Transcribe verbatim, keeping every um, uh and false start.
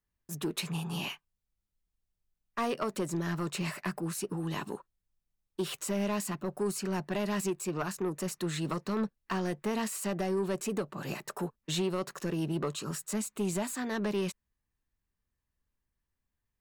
Zdučnenie. Aj otec má v očiach akúsi úľavu. Ich dcéra sa pokúsila preraziť si vlastnú cestu životom, ale teraz sa dajú veci do poriadku. Život, ktorý vybočil z cesty, zasa naberie